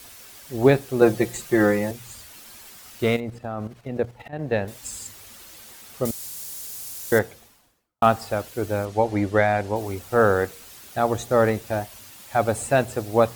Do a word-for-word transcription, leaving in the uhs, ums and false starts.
with lived experience, gaining some independence from the strict concept or the what we read, what we heard. Now we're starting to have a sense of what